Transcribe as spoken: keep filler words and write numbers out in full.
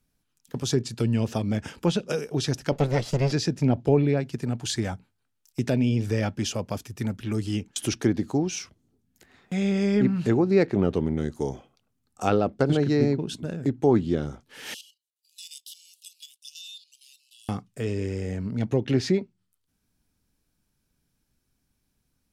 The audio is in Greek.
Κάπως έτσι το νιώθαμε. Πώς ε, ουσιαστικά διαχειρίζεσαι την απώλεια και την απουσία. Ήταν η ιδέα πίσω από αυτή την επιλογή. Στους κριτικούς, ε... εγώ διέκρινα το μινωικό, αλλά πέρναγε ναι. υπόγεια. Ε, μια πρόκληση